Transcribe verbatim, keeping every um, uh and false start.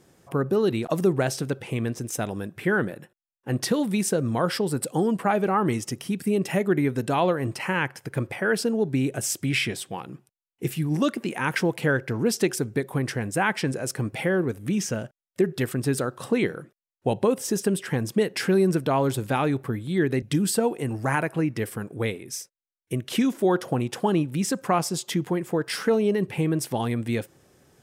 interoperability of the rest of the payments and settlement pyramid. Until Visa marshals its own private armies to keep the integrity of the dollar intact, the comparison will be a specious one. If you look at the actual characteristics of Bitcoin transactions as compared with Visa, their differences are clear. While both systems transmit trillions of dollars of value per year, they do so in radically different ways. In Q four twenty twenty, Visa processed two point four trillion dollars in payments volume via